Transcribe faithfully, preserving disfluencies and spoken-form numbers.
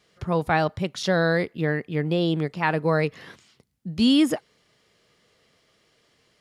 profile picture, your your name, your category. These